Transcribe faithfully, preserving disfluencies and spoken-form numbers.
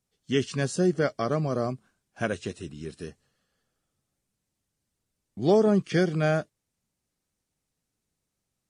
yeknəsək və aram-aram hərəkət edirdi. Lauren Kernə